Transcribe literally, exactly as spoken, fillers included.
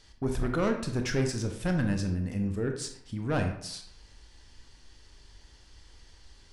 With regard to the traces of feminism in inverts, he writes,